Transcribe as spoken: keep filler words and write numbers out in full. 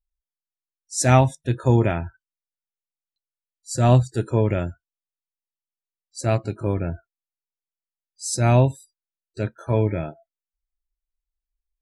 South Dakota, South Dakota, South Dakota, South Dakota.